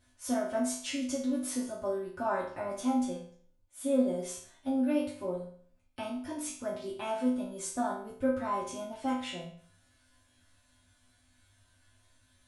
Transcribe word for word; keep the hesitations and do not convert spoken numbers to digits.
Servants treated with suitable regard are attentive, zealous, and grateful, and consequently everything is done with propriety and affection.